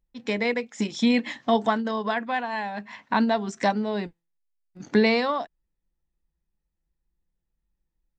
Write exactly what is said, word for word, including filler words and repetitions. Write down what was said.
y querer exigir, o cuando Bárbara anda buscando empleo,